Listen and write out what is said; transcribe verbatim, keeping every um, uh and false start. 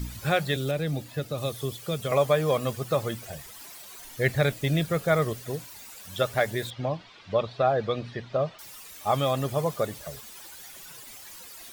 ଖୋର୍ଦ୍ଧା ଜିଲ୍ଲାରେ ମୁଖ୍ୟତଃ ଶୁଷ୍କ ଜଳବାୟୁ ଅନୁଭୂତ ହୋଇଥାଏ। ଏଠାରେ ତିନି ପ୍ରକାର ଋତୁ ଯଥା ଗ୍ରୀଷ୍ମ, ବର୍ଷା ଏବଂ ଶୀତ ଆମେ ଅନୁଭବ କରିଥାଉ।